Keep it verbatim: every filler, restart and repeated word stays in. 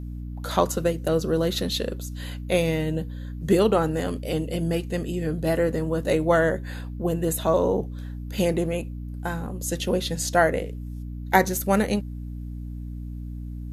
cultivate those relationships and build on them and, and make them even better than what they were when this whole pandemic um, situation started. I just want to